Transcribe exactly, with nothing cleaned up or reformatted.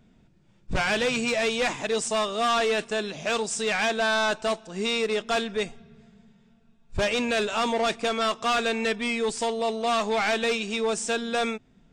فعليه أن يحرص غاية الحرص على تطهير قلبه، فإن الأمر كما قال النبي صلى الله عليه وسلم: